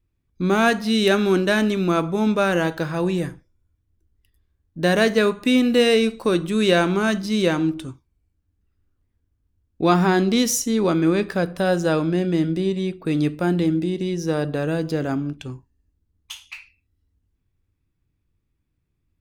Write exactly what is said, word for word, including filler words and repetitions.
Maji yamo ndani mwa bomba la kahawia. Daraja upinde iko juu ya maji ya mto. Wahandisi wameweka taa za umeme mbili kwenye pande mbili za daraja la mto.